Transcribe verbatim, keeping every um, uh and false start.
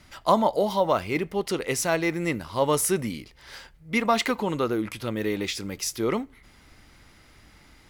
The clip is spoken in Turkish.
Ama o hava Harry Potter eserlerinin havası değil. Bir başka konuda da Ülkü Tamer'i eleştirmek istiyorum.